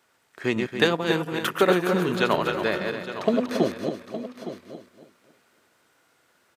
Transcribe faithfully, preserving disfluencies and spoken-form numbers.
괜히 내가 보기에는 특별하게 큰 문제는 없는데 통풍